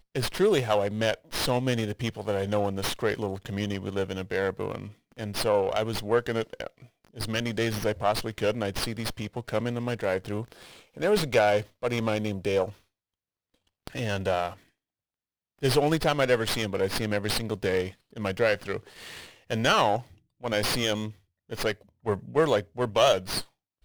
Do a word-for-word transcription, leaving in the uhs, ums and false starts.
is truly how I met so many of the people that I know in this great little community we live in in Baraboo. And, and so I was working it as many days as I possibly could, and I'd see these people come into my drive-thru. And there was a guy, buddy of mine named Dale. And uh, this is the only time I'd ever see him, but I see him every single day in my drive-thru. And now, when I see him, it's like we're we're like we're buds.